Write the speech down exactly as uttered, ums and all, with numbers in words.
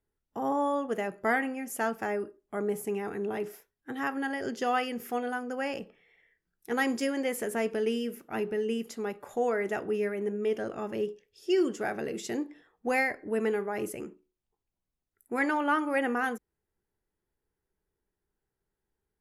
all without burning yourself out or missing out in life, and having a little joy and fun along the way. And I'm doing this as I believe, I believe to my core that we are in the middle of a huge revolution where women are rising. We're no longer in a man's